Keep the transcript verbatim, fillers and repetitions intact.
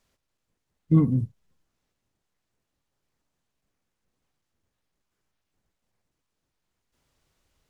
م-